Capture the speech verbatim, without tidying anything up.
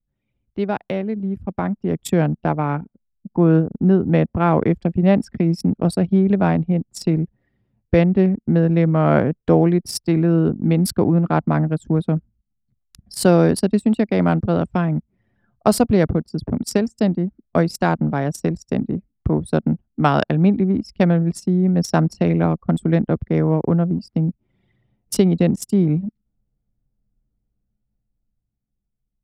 Det var alle lige fra bankdirektøren, der var gået ned med et brag efter finanskrisen, og så hele vejen hen til bandemedlemmer, dårligt stillede mennesker uden ret mange ressourcer. Så, så det synes jeg gav mig en bred erfaring. Og så blev jeg på et tidspunkt selvstændig, og i starten var jeg selvstændig på sådan meget almindelig vis, kan man vel sige, med samtaler, konsulentopgaver, undervisning, ting i den stil.